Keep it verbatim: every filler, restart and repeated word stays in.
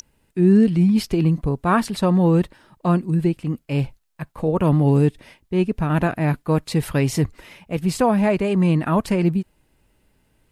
øget ligestilling på barselsområdet og en udvikling af akkordområdet. Begge parter er godt tilfredse. At vi står her i dag med en aftale, vi